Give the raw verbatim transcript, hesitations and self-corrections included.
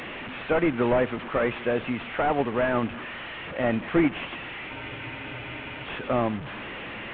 studied the life of Christ as he's traveled around and preached um,